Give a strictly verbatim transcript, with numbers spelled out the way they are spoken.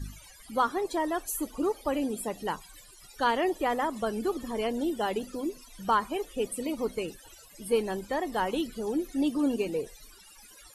वाहन चालक सुखरूपपणे निसटला, कारण त्याला बंदूकधाऱ्यांनी गाडीतून बाहेर खेचले होते, जे नंतर गाडी घेऊन निघून गेले.